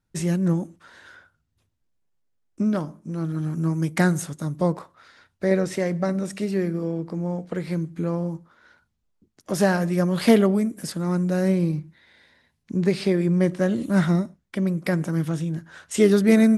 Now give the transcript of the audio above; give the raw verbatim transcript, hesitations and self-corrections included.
Decía, no, no, no, no, no, no me canso tampoco. Pero sí hay bandas que yo digo, como por ejemplo, o sea, digamos Halloween es una banda de, de heavy metal, ajá, que me encanta, me fascina. Si ellos vienen